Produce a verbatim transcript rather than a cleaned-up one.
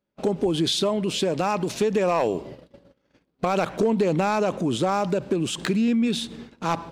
composição do Senado Federal para condenar a acusada pelos crimes a